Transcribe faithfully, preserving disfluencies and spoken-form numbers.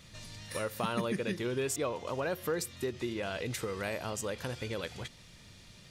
We're finally gonna do this. Yo, when I first did the uh, intro, right, I was like kind of thinking like, what